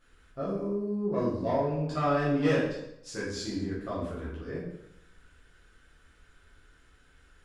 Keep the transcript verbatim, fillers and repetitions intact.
"Oh, a long time yet," said Celia confidently.